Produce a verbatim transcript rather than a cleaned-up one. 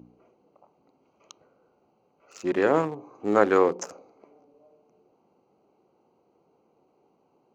сериал налет